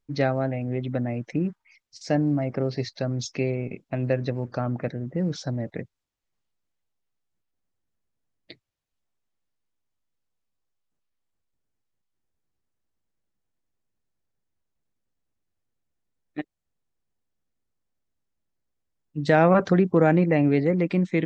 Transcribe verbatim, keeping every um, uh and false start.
Java language बनाई थी Sun micro systems के अंडर जब वो काम कर रहे थे उस समय पे। जावा थोड़ी पुरानी लैंग्वेज है लेकिन फिर